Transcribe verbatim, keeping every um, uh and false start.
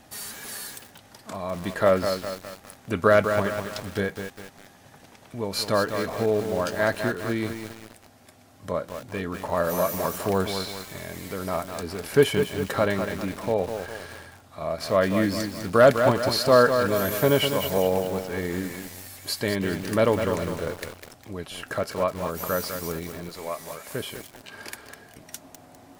uh, because the brad point bit will start a hole more accurately, but they require a lot more force and they're not as efficient in cutting a deep hole. Uh, so I use the brad point to start, and then I finish the hole with a standard metal drilling bit, which cuts a lot more aggressively and is a lot more efficient.